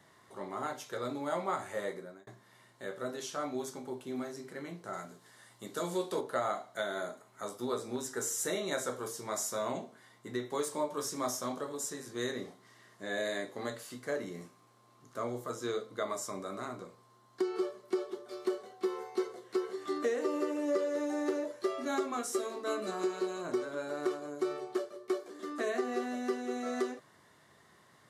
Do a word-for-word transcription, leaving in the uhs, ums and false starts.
cromática, ela não é uma regra, né? É para deixar a música um pouquinho mais incrementada. Então eu vou tocar é, as duas músicas sem essa aproximação e depois com a aproximação para vocês verem é, como é que ficaria. Então eu vou fazer gamação danada. É, gamação danada.